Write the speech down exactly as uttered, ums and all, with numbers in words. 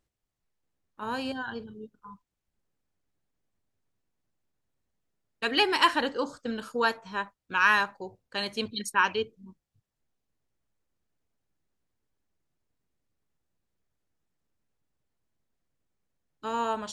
اه يا ايوه. آه. طب ليه ما اخذت اخت من اخواتها معاكو، كانت يمكن ساعدتها. اه ما